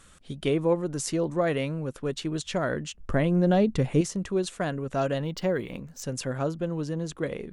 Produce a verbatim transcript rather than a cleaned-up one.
He gave over the sealed writing with which he was charged, praying the knight to hasten to his friend without any tarrying, since her husband was in his grave.